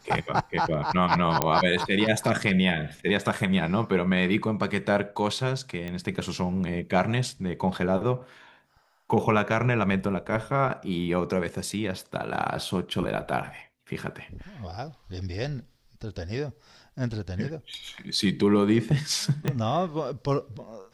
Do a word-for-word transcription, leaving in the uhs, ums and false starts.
qué va, qué va. No, no, a ver, sería hasta genial, sería hasta genial, ¿no? Pero me dedico a empaquetar cosas que en este caso son eh, carnes de congelado. Cojo la carne, la meto en la caja y otra vez así hasta las ocho de la tarde. Fíjate. Wow, bien, bien. Entretenido. Entretenido. Si tú lo dices. No, por, por-